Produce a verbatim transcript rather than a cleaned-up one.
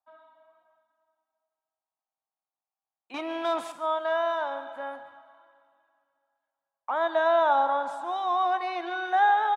إن الصلاة على رسول الله